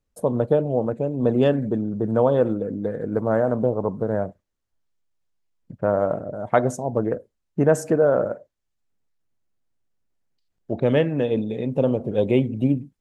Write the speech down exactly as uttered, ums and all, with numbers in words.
اصلا مكان هو مكان مليان بال- بالنوايا اللي اللي ما يعلم بها غير ربنا يعني. فحاجه صعبه جدا. في ناس كده. وكمان ال... انت لما تبقى جاي جديد